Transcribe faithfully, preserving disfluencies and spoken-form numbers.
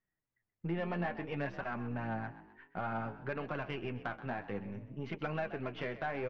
Hindi naman natin inasam na, ah, gano'n kalaki impact natin. Inisip lang natin mag-share tayo